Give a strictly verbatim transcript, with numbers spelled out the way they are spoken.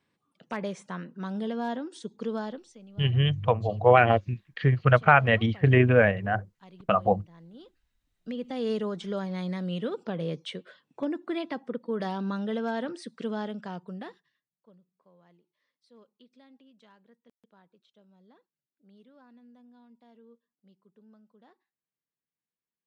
పడేస్తాం. మంగళవారం, శుక్రవారం,อือశనివారంฮึผมผมก็ว่านะครับคือคุณภาพเนี่ยดีขึ้นเรื่อยๆนะสำหรับผม అరిగిపోయిన దాన్ని మిగతా ఏ రోజులో అయినా మీరు పడేయొచ్చు. కొనుక్కునేటప్పుడు కూడా మంగళవారం, శుక్రవారం కాకుండా కొనుక్కోవాలి. సో, ఇట్లాంటి జాగ్రత్తలు పాటించడం వల్ల మీరు ఆనందంగా ఉంటారు. మీ కుటుంబం కూడా